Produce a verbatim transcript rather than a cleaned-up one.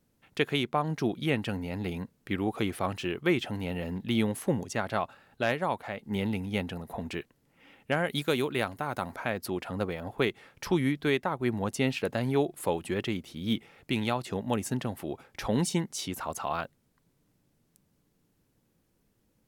这可以帮助验证年龄，比如可以防止未成年人利用父母驾照来绕开年龄验证的控制。然而，一个由两大党派组成的委员会出于对大规模监视的担忧，否决这一提议，并要求莫里森政府重新起草草案。